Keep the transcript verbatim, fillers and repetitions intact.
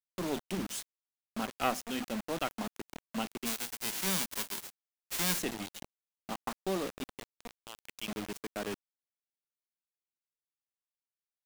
produs, a, să nu uităm product marketing, marketing și un produs, și un serviciu. Acolo e marketingul despre care